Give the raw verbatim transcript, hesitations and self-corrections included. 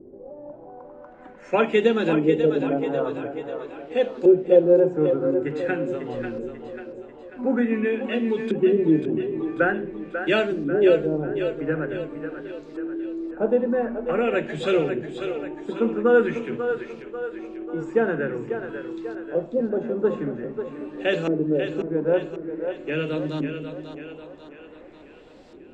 Fark edemedim, fark edemedim, fark edemedim, fark edemedim. Hep bu ülkelere sordum geçen zaman. Bugününü en mutlu bilmiyordum. Ben yarın, yarın, yarın, yarın bilemedim, bilemedim. Kaderime ara ara küser oldum, sıkıntılara düştüm, isyan eder oldum. Aklım başımda şimdi, her halime şükreder, Yaradan'dan, Yaradan'dan.